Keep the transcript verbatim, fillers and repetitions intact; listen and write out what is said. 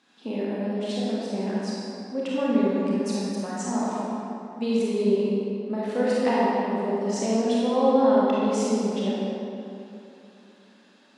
Here another circumstance, which more nearly concerns myself, viz. my first act before the sailors were all allowed to be seamanship.